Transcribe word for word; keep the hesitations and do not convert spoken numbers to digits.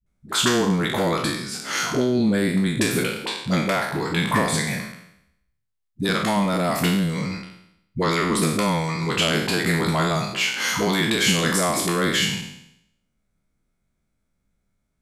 Extraordinary qualities, all made me diffident and backward in crossing him. Yet upon that afternoon, whether it was the bone which I had taken with my lunch, or the additional exasperation,